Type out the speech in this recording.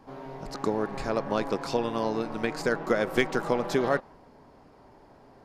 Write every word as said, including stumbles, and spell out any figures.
That's Gordon Kellett, Michael Cullen all in the mix there. Uh, Victor Cullen too hard.